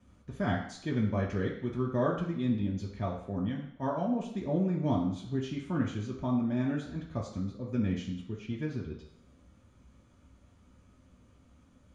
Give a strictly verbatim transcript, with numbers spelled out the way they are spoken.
The facts given by Drake with regard to the Indians of California are almost the only ones which he furnishes upon the manners and customs of the nations which he visited.